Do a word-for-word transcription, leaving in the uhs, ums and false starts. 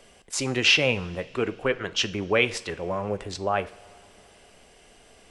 It seemed a shame that good equipment should be wasted along with his life.